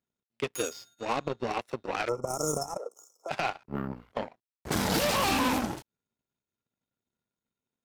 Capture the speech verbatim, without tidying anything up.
Get this. Blah, blah, blah, blah, blah, blah, blah, blah. Oh.